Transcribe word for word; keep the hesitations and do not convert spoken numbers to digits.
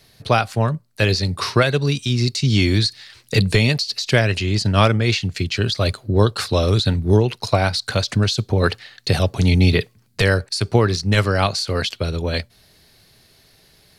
platform that is incredibly easy to use, advanced strategies and automation features like workflows and world-class customer support to help when you need it. Their support is never outsourced, by the way.